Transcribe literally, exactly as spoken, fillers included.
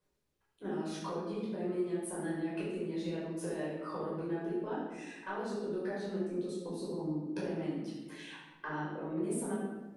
a škodiť, premieňať sa na nejaké tie nežiaduce choroby napríklad, ale že to dokážeme týmto spôsobom premeniť. A mne sa na